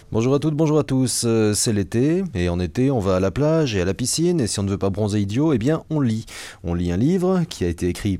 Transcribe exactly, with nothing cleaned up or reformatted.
Bonjour à toutes, bonjour à tous, euh, c'est l'été, et en été on va à la plage et à la piscine, et si on ne veut pas bronzer idiot, eh bien on lit. On lit un livre qui a été écrit